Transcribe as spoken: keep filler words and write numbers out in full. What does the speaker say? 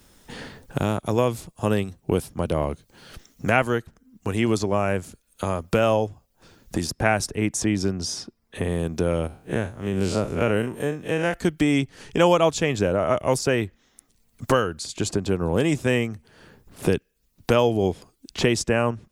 Uh, I love hunting with my dog. Maverick, when he was alive, uh, Bell, these past eight seasons, and uh, yeah, I mean, there's nothing better. And, and, and that could be, you know what, I'll change that. I, I'll say birds, just in general. Anything that Bell will chase down,